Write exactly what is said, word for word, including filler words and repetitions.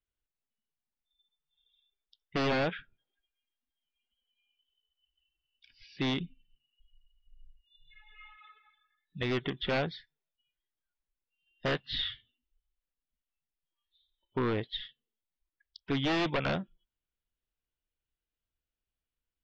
here C negative charge, H OH। तो ये बना